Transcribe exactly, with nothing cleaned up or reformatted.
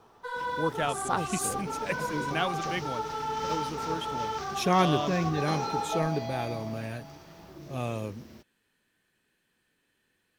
workout for the Houston Texans, and that was a big one. That was the first one. Sean, the um, thing that I'm concerned about on that, uh,